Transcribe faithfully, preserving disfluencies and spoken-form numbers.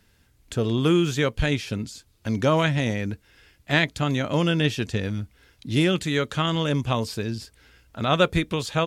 to lose your patience and go ahead, act on your own initiative, yield to your carnal impulses and other people's help